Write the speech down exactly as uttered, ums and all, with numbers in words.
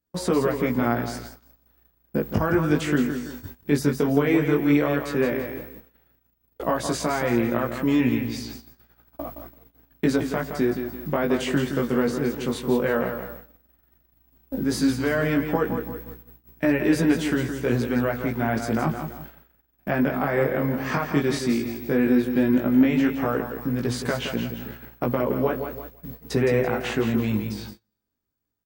also recognize that part of the truth is that the way that we are today, our society, our communities, uh, is affected by the truth of the residential school era. This is very important, and it isn't a truth that has been recognized enough. And I am happy to see that it has been a major part in the discussion about what today actually means.